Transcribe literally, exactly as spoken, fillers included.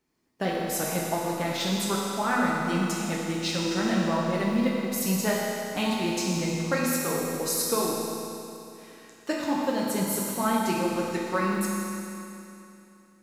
They also have obligations requiring them to have their children enrolled at a medical centre and be attending preschool or school. The confidence and supply deal with the Greens